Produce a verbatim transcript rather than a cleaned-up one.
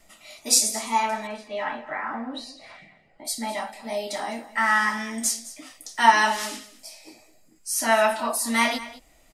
This is the hair and those are the eyebrows. It's made out of Play-Doh. And um, so I've got some L E D